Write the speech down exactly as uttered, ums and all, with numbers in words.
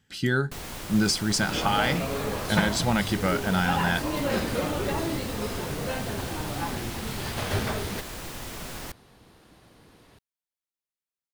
here in this recent high, and I just want to keep a, an eye on that.